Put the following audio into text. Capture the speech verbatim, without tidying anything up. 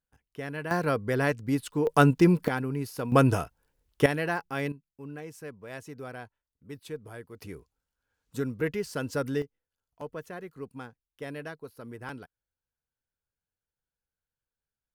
Canada र बेलायतबिचको अन्तिम कानुनी सम्बन्ध क्यानाडा ऐन उन्नाइस सय बयासीद्वारा विच्छेद भएको थियो, जुन ब्रिटिस संसदले औपचारिक रूपमा क्यानाडाको संविधानलाई